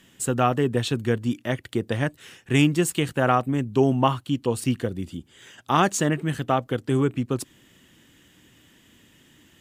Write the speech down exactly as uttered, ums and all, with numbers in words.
सदादे दहशतगर्दी एक्ट के तहत रेंजर्स के इख्तियारात में दो माह की तौसीक कर दी थी। आज सेनेट में खिताब करते हुए पीपल्स